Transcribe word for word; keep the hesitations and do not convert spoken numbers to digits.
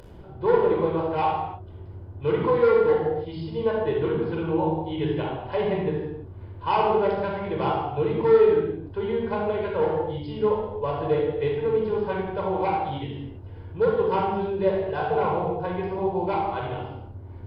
どう乗り越えますか？乗り越えようと必死になって努力するのもいいですが、大変です。ハードルが高すぎれば乗り越えるという考え方を一度忘れ、別の道を探った方がいいです。もっと単純で楽な解決方法があります。